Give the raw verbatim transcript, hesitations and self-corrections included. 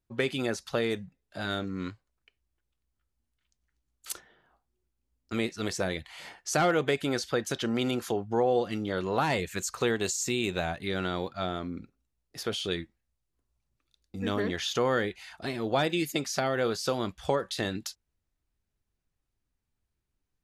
baking has played. Um, let me let me say that again. Sourdough baking has played such a meaningful role in your life. It's clear to see that, you know, um, especially knowing mm-hmm. your story. Why do you think sourdough is so important